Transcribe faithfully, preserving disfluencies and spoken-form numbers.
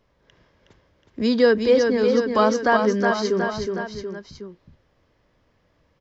видео песня звук поставлен на всю